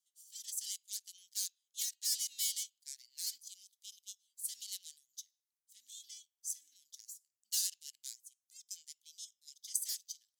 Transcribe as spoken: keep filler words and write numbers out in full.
fără să le poată mânca, iar pe ale mele, care n-am ținut pilbii, să mi le mănânce. Femeile să nu muncească, dar bărbații pot îndeplini orice sarcină.